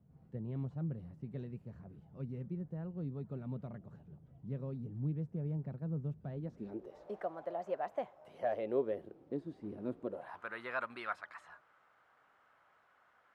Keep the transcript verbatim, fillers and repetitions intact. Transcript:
Teníamos hambre, así que le dije a Javi, oye, pídete algo y voy con la moto a recogerlo. Llego y el muy bestia había encargado dos paellas gigantes. ¿Y cómo te las llevaste? Tía, en Uber. Eso sí, a dos por hora, pero llegaron vivas a casa.